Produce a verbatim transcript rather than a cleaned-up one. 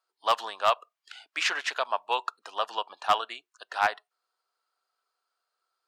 leveling up, be sure to check out my book, The Level Up Mentality, a guide